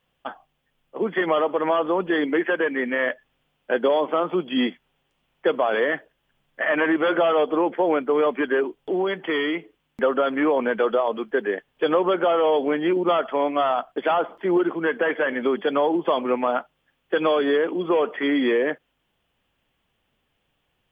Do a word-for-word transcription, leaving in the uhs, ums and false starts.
အခုချိန်မှာတော့ပထမဆုံးချိန်မိတ်ဆက်တဲ့အနေနဲ့ဒေါ်အောင်ဆန်းစုကြည်တက်ပါတယ် N L D ဘက်ကတော့သူတို့ဖွဲ့ဝင်သုံးယောက်ဖြစ်တဲ့ဦးဝင်းထိန်ဒေါက်တာမျိုးအောင်နဲ့ဒေါက်တာအောင်တို့တက်တယ်ကျွန်တော်ဘက်ကတော့ဝန်ကြီးဦးလှထွန်းကတခြားစီဝေးတစ်ခုနဲ့တိုက်ဆိုင်နေလို့ကျွန်တော်ဥဆောင်ပြီးတော့မှကျွန်တော်ရဲ့ဥစောထေးရဲ့